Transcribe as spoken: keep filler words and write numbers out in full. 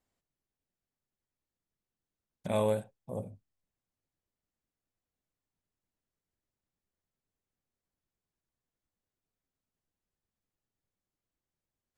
Ah ouais, ouais.